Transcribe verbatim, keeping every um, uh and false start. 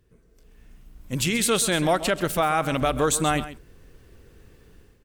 And Jesus in Mark chapter five and about verse nine,